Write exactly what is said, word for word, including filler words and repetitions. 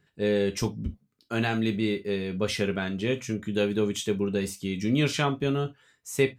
Ee, çok önemli bir e, başarı bence. Çünkü Davidovich de burada eski junior şampiyonu. Sepp